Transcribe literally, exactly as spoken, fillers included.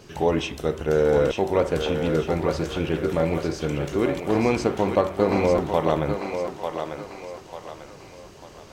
școli și către populația civilă pentru a se strânge cât mai multe semnături, urmând să contactăm Parlamentul.